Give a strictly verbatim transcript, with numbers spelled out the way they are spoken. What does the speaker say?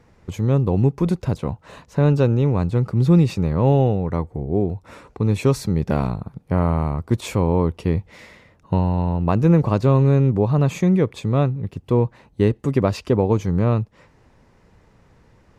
주면 너무 뿌듯하죠. 사연자님 완전 금손이시네요 라고 보내주셨습니다. 야, 그쵸. 이렇게 어, 만드는 과정은 뭐 하나 쉬운 게 없지만 이렇게 또 예쁘게 맛있게 먹어주면